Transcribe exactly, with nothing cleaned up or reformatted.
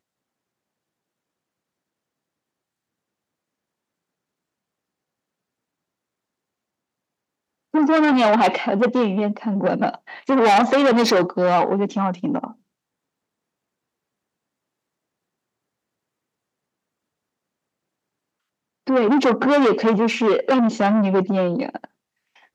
中间那年我还看在电影院看过呢，就是王菲的那首歌，我觉得挺好听的。对，那首歌也可以就是让你想起那个电影。